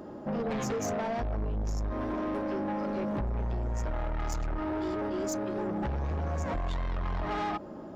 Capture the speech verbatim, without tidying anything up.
Clearances via comments give a get more details about this truck. Please below for your consumption.